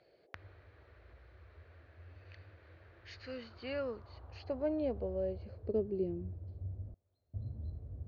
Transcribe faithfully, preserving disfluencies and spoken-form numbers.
что сделать чтобы не было этих проблем